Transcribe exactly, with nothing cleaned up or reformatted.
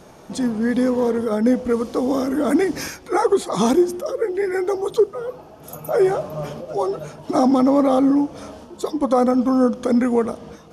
Video వారు కానీ ప్రభుత్వం వారు కానీ నాకు సహకరిస్తారని నేను నమ్ముతున్నాను. అయ్యా నా మనవరాలను చంపుతానంటున్నాడు తండ్రి కూడా.